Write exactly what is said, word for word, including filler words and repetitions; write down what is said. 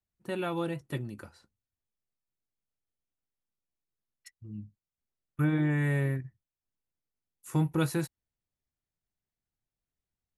de labores técnicas. Mm. Fue, fue un proceso,